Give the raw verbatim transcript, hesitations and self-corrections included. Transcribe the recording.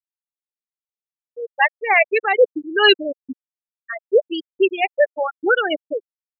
একেবারে ধুলোয় ভর্তি। আজকে বৃষ্টির একটা গন্ধ রয়েছে।